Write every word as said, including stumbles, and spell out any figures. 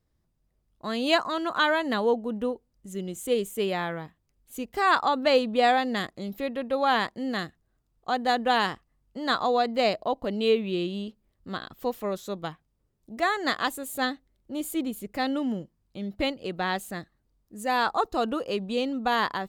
Ɔnyɛ ɔno ara na wogudo dzi no seesei ara. Sika a ɔbae biara na mfe dodow a na ɔda do a na ɔwɔ dɛ ɔkɔ n'awiei ma foforo so ba. Ghana asesa ne cedi sika no mu mpɛn ebiasa. Dza ɔtɔ do ebien baa